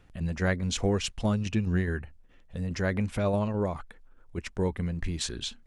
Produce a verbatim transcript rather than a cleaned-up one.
And the dragon's horse plunged and reared, and the dragon fell on a rock, which broke him in pieces.